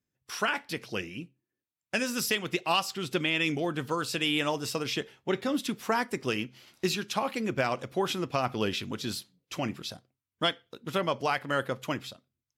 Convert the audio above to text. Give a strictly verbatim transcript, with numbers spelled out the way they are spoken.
practically, and this is the same with the Oscars demanding more diversity and all this other shit. What it comes to practically is you're talking about a portion of the population, which is twenty percent, right? We're talking about Black America, twenty percent.